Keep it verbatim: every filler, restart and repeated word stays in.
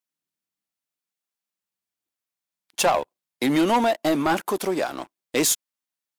Ciao, il mio nome è Marco Troiano e